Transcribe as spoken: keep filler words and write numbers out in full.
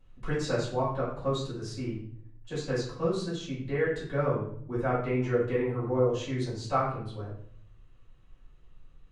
The princess walked up close to the sea, just as close as she dared to go without danger of getting her royal shoes and stockings wet.